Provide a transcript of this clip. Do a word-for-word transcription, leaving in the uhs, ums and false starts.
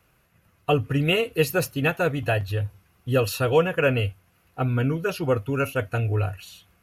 El primer és destinat a habitatge i el segon a graner, amb menudes obertures rectangulars.